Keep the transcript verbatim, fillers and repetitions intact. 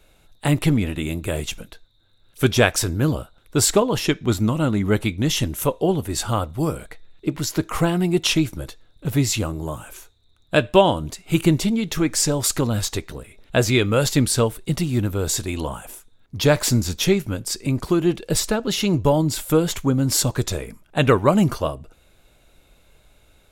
and community engagement. For Jackson Miller, the scholarship was not only recognition for all of his hard work, it was the crowning achievement of his young life. At Bond, he continued to excel scholastically as he immersed himself into university life. Jackson's achievements included establishing Bond's first women's soccer team and a running club,